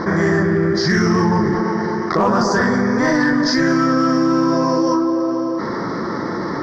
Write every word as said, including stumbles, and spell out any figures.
In June, gonna sing in June.